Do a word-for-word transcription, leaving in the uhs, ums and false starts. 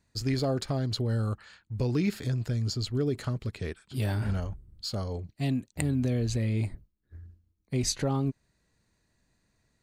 These are times where belief in things is really complicated. Yeah. You know, so. And, and there's a, a strong